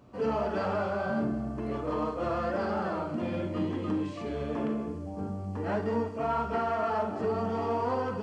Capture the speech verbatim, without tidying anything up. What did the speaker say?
دادم که باورم نمیشه، نگو فقط تو رو